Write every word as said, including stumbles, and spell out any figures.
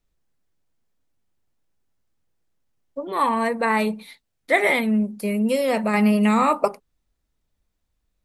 Đúng rồi, bài rất là kiểu như là bài này nó bắt